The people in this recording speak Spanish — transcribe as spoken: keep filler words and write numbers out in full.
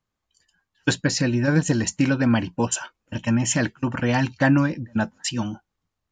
Su especialidad es el estilo de mariposa, pertenece al Club Real Canoe de Natación.